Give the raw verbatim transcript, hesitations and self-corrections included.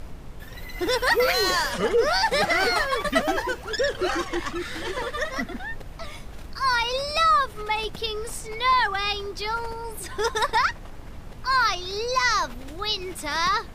I love making snow angels. I love winter.